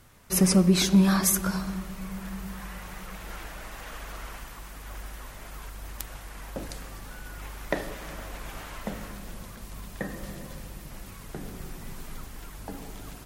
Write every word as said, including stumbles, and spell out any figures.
să se obișnuiască.